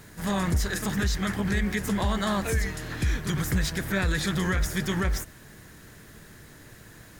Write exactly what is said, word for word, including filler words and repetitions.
Wand ist doch nicht mein Problem, geh zum Ohrenarzt. Du bist nicht gefährlich und du rappst, wie du rappst.